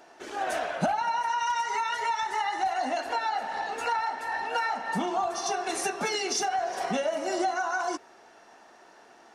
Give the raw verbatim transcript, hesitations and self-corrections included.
我是 Mitsubishi。